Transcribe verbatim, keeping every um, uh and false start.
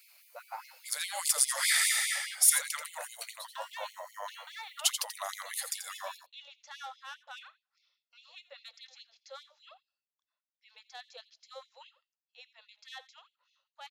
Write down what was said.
Az egy volt ez a, szerintem Brahónak a, a, a, a, a csatornán, amiket ide a... Hili tao hapa ni hii pembe tatu ya kitovu, pembe tatu ya kitovu, hii pembe tatu. Kwa